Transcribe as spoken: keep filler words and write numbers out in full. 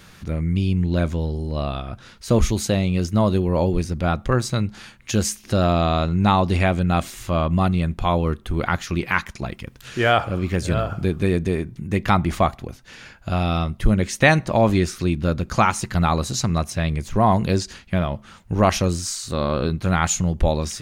The meme level uh, social saying is, no, they were always a bad person, just uh, now they have enough uh, money and power to actually act like it. Yeah. Uh, because, you yeah. know, they, they, they, they can't be fucked with. Uh, to an extent, obviously, the, the classic analysis, I'm not saying it's wrong, is, you know, Russia's uh, international policy